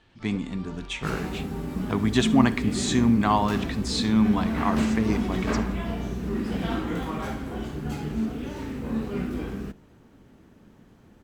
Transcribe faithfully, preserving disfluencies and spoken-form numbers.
being into the church. Uh, we just want to consume knowledge, consume like our faith, like it's